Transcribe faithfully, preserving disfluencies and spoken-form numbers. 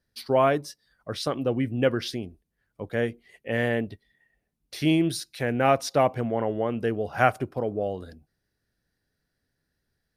strides are something that we've never seen, okay? And teams cannot stop him one-on-one. They will have to put a wall in.